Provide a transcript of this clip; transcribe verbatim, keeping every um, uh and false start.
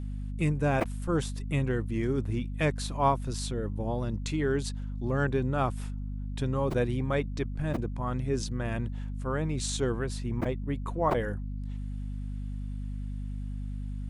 In that first interview, the ex-officer volunteers learned enough to know that he might depend upon his men for any service he might require.